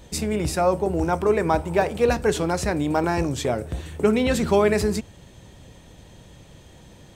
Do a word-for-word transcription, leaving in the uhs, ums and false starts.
Civilizado como una problemática y que las personas se animan a denunciar. Los niños y jóvenes en